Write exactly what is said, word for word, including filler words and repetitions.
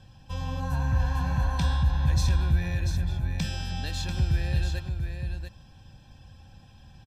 Deixa beber, deixa beber, deixa beber.